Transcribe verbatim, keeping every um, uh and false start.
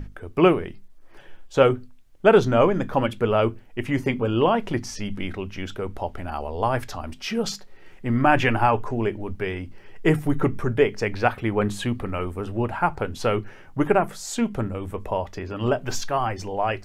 Kablooey. So let us know in the comments below if you think we're likely to see Betelgeuse go pop in our lifetimes. Just imagine how cool it would be if we could predict exactly when supernovas would happen. So we could have supernova parties and let the skies light